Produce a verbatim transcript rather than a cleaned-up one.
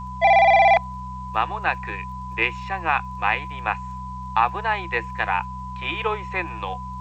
まもなく列車が参ります。危ないですから黄色い線の